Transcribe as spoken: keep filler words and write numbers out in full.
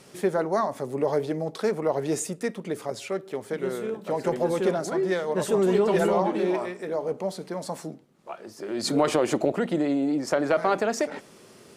fait valoir, enfin vous leur aviez montré, vous leur aviez cité toutes les phrases chocs qui ont, fait le, sûr, qui ont, qui ont provoqué l'incendie. Oui, et, alors, et, et leur réponse était on s'en fout. Moi je, je conclus que ça ne les a pas intéressés.